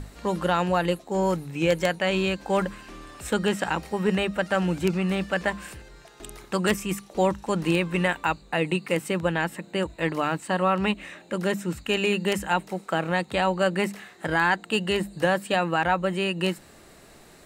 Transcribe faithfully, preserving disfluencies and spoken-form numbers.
Programme वाले को दिया जाता है ये कोड। सो गैस आपको भी नहीं पता, मुझे भी नहीं पता। तो गैस इस कोड को दिए बिना आप आईडी कैसे बना सकते हो एडवांस सर्वर में। तो गैस उसके लिए गैस आपको करना क्या होगा, गैस रात के गैस दस या बारह बजे गैस